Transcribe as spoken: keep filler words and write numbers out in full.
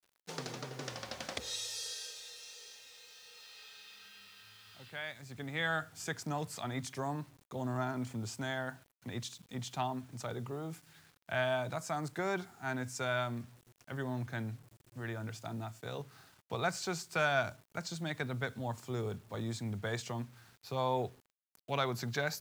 Okay, as you can hear, six notes on each drum going around from the snare and each each tom inside a groove. Uh, that sounds good, and it's um, everyone can really understand that fill. But let's just uh, let's just make it a bit more fluid by using the bass drum. So what I would suggest